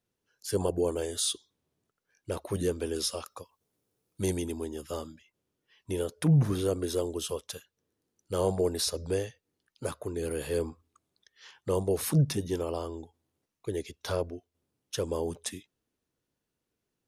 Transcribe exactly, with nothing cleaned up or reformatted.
Sema, Bwana Yesu, nakuja mbele zako. Mimi ni mwenye dhambi. Ninatubu dhambi zangu zote. Naomba unisamehe na kunirehemu. Naomba ufute jina langu kwenye kitabu cha mauti.